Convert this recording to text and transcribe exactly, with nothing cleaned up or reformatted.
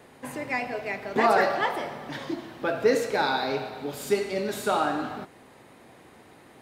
Mister Geico Gecko, that's but, her cousin. But this guy will sit in the sun